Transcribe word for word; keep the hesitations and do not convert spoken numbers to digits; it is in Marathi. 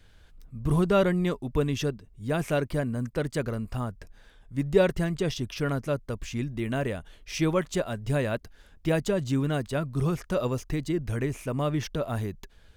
बृहदारण्य उपनिषद यासारख्या नंतरच्या ग्रंथांत, विद्यार्थ्यांच्या शिक्षणाचा तपशील देणाऱ्या शेवटच्या अध्यायात त्याच्या जीवनाच्या गृहस्थ अवस्थेचे धडे समाविष्ट आहेत.